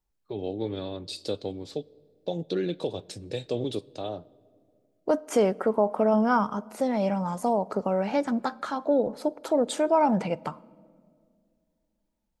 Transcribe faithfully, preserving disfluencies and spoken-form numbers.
그거 먹으면 진짜 너무 속 뻥 뚫릴 것 같은데? 너무 좋다. 그치? 그거 그러면 아침에 일어나서 그걸로 해장 딱 하고 속초로 출발하면 되겠다.